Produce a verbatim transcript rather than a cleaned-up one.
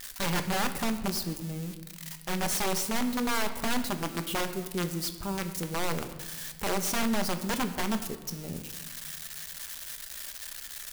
I have my compass with me, and I so slenderly acquainted with the geography of this part of the world that it seems of little benefit to me.